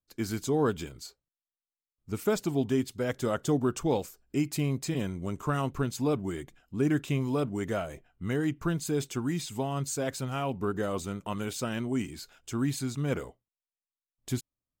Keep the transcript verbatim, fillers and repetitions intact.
is its origins. The festival dates back to October twelfth, eighteen ten, when Crown Prince Ludwig, later King Ludwig the First, married Princess Therese von Sachsen-Hildburghausen on their Sayn-Wies, Therese's meadow.